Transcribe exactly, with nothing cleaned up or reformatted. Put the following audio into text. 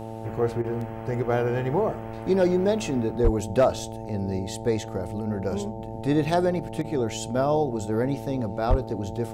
Of course, we didn't think about it anymore. You know, you mentioned that there was dust in the spacecraft, lunar dust. Mm-hmm. Did it have any particular smell? Was there anything about it that was different?